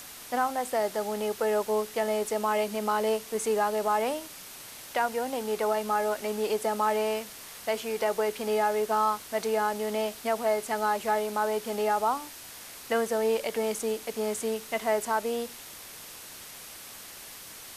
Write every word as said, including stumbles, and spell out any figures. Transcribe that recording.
၂၀၂၃ခုနှစ်ပွဲတော်ကိုပြန်လည်ကျင်းပတဲ့နှစ်မှာလည်းသူစီကားခဲ့ပါတယ်။တောင်ပြောနယ်မြေတဝိုက်မှာတော့နေမြေအေးချမ်းပါတယ်။လက်ရှိတိုက်ပွဲဖြစ်နေတာတွေကမတရားမျိုးနဲ့မြောက်ဘက်ခြမ်းကရွာတွေမှာပဲဖြစ်နေတာပါ။လုံခြုံရေးအတွင်းစီအပြင်စီနှစ်ထပ်ချပြီး